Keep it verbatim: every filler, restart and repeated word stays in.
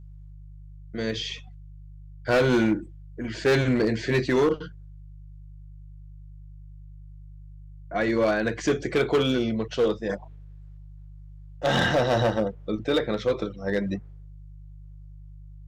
ماشي. هل الفيلم انفينيتي وور؟ ايوه انا كسبت كده كل الماتشات يعني. قلت لك انا شاطر في الحاجات دي.